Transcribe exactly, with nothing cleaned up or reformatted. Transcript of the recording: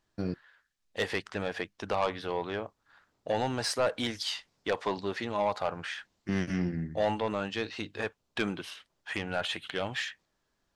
Evet. Efektli mefekli daha güzel oluyor. Onun mesela ilk yapıldığı film Avatar'mış. Hmm. Ondan önce hep dümdüz filmler çekiliyormuş.